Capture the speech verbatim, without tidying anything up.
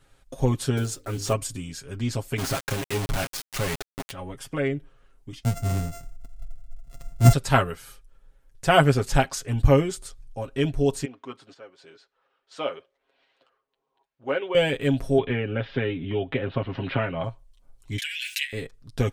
quotas and subsidies. Uh, these are things that can impact trade, which I will explain. Which What's a tariff? Tariff is a tax imposed on importing goods and services. So, when we're importing, let's say you're getting something from China, you get it, the